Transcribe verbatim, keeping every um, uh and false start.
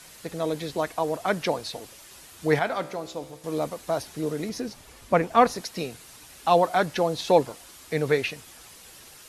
technologies like our adjoint solver. We had adjoint solver for the past few releases, but in R sixteen, our adjoint solver innovation